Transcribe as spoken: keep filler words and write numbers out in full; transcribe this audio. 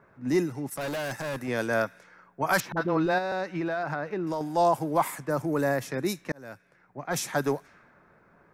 يضلله فلا هادي له وأشهد أن لا إله إلا الله وحده لا شريك له وأشهد